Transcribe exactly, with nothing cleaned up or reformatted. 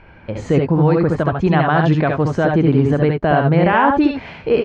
E se con voi questa mattina magica fosse stata Elisabetta Merati, e